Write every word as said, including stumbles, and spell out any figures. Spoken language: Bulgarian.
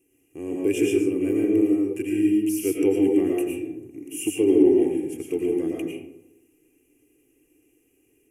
беше за време на три световни банки, супер огромни световни банки.